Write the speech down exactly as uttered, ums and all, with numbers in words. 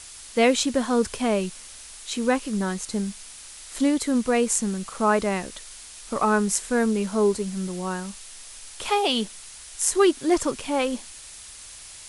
There she beheld Kay. She recognized him, flew to embrace him and cried out, her arms firmly holding him the while. "Kay! Sweet little Kay!"